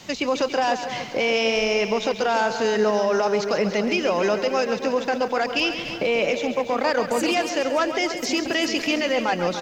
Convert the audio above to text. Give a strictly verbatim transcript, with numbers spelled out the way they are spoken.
No sé si vosotras eh, vosotras eh, lo, lo habéis entendido, lo tengo, lo estoy buscando por aquí, eh, es un poco raro. Podrían ser guantes, siempre es higiene de manos.